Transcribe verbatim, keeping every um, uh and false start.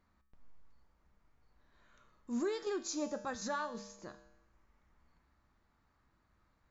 выключи это пожалуйста